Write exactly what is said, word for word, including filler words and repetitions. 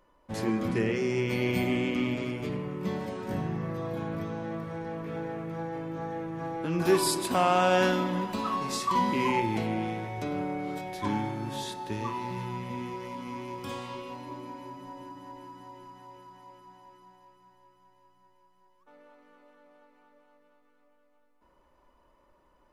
today. And this time is here to stay.